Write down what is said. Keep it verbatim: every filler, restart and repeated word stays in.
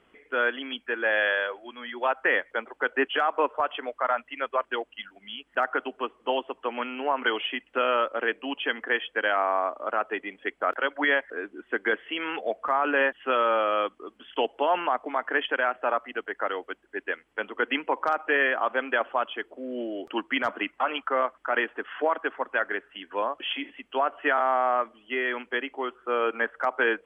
limitele unui U A T, pentru că degeaba facem o carantină doar de ochii lumii dacă după două săptămâni nu am reușit să reducem creșterea ratei de infectare. Trebuie să găsim o cale să stopăm acum creșterea asta rapidă pe care o vedem. Pentru că, din păcate, avem de a face cu tulpina britanică, care este foarte, foarte agresivă și situația e în pericol să ne scape